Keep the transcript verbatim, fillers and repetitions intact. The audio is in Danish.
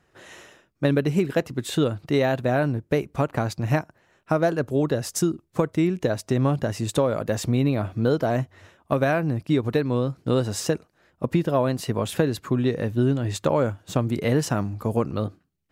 Men hvad det helt rigtigt betyder, det er, at værterne bag podcasten her har valgt at bruge deres tid på at dele deres stemmer, deres historier og deres meninger med dig, og værterne giver på den måde noget af sig selv og bidrager ind til vores fælles pulje af viden og historier, som vi alle sammen går rundt med.